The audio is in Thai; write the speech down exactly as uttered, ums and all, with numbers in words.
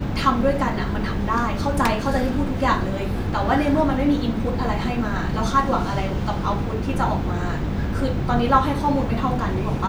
ทำด้วยกันนะมันทำได้เข้าใจเข้าใจที่พูดทุกอย่างเลยแต่ว่าในเมื่อมันไม่มีอินพุตอะไรให้มาเราคาดหวังอะไรกับเอาพุตที่จะออกมาคือตอนนี้เราให้ข้อมูลไม่เท่ากันนี่บอกปะ